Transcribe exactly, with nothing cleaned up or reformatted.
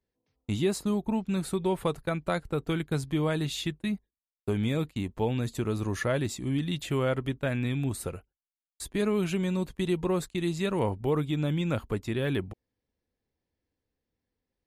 Если у крупных судов от контакта только сбивались щиты, то мелкие полностью разрушались, увеличивая орбитальный мусор. С первых же минут переброски резервов борги на минах потеряли